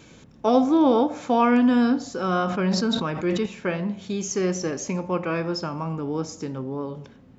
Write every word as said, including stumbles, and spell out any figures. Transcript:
although foreigners uh for instance my British friend he says that Singapore drivers are among the worst in the world